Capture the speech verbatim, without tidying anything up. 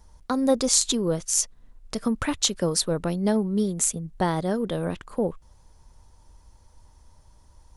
Under the Stuarts, the Comprachicos were by no means in bad odor at court.